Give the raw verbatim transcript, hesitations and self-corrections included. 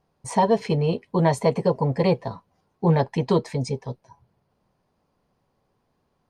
S'ha de definir una estètica concreta, una actitud fins i tot.